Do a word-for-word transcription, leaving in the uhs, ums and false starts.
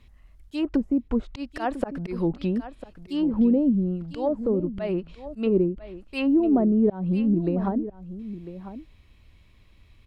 ਕੀ ਤੁਸੀਂ ਪੁਸ਼ਟੀ ਕਰ ਸਕਦੇ ਹੋ ਕਿ ਕੀ ਹੁਣੇ ਹੀ ਦੋ ਸੌ ਰੁਪਏ ਮੇਰੇ ਪੇਯੂ ਮਨੀ ਰਾਹੀਂ ਮਿਲੇ ਹਨ?